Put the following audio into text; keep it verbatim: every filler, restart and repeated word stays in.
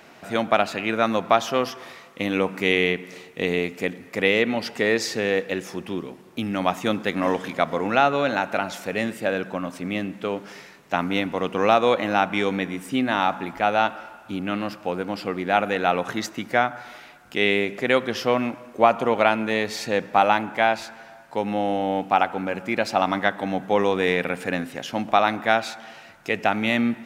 Para seguir dando pasos en lo que, eh, que creemos que es eh, el futuro. Innovación tecnológica, por un lado, en la transferencia del conocimiento, también, por otro lado, en la biomedicina aplicada, y no nos podemos olvidar de la logística, que creo que son cuatro grandes eh, palancas como para convertir a Salamanca como polo de referencia. Son palancas que también